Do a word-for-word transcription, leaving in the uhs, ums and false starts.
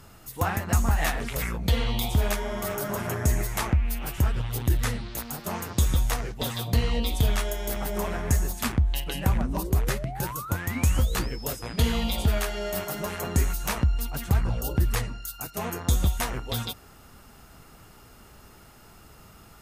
Flying out my ass was a minter. It was the biggest part. I tried to hold it in. I thought it was a fart. It was a minter. I thought I had it too, but now I lost my baby because of a piece of food. It was a minter. I lost my baby's heart. I tried to hold it in. I thought it was a fart. It was a